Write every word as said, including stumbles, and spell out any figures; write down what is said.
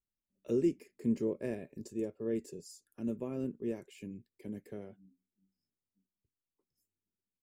A leak can draw air into the apparatus and a violent reaction can occur.